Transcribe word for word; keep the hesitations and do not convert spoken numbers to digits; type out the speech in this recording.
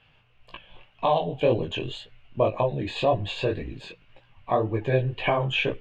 All villages, but only some cities, are within township